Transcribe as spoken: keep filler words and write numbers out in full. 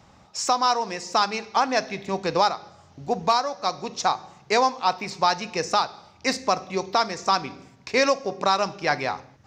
समारोह में शामिल अन्य अतिथियों के द्वारा गुब्बारों का गुच्छा एवं आतिशबाजी के साथ इस प्रतियोगिता में शामिल खेलों को प्रारंभ किया गया।